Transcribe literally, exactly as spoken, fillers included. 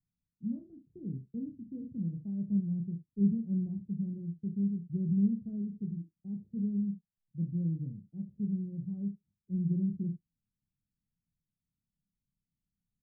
Number two, in a situation where the fire foam launcher isn't enough to handle the situation, your main priority should be exiting the building, exiting your house, and getting to a